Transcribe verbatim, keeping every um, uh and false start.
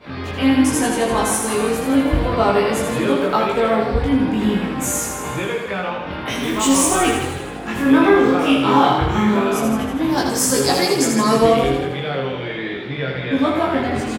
And Cynthia Leslie was really cool about it is if you look up, there are wooden beams. And just like, I remember looking up on those, I'm like, oh my god, this is like, everything's marble. You look up and there's